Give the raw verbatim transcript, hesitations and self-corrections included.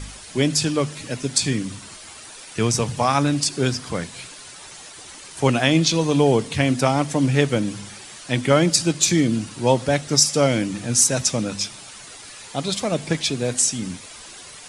went to look at the tomb, there was a violent earthquake. For an angel of the Lord came down from heaven, and going to the tomb, rolled back the stone and sat on it. I'm just trying to picture that scene.